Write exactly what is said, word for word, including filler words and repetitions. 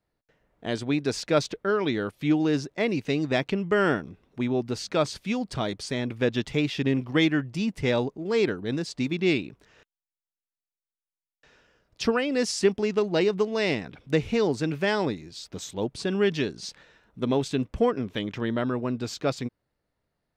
As we discussed earlier, fuel is anything that can burn. We will discuss fuel types and vegetation in greater detail later in this D V D. Terrain is simply the lay of the land, the hills and valleys, the slopes and ridges. The most important thing to remember when discussing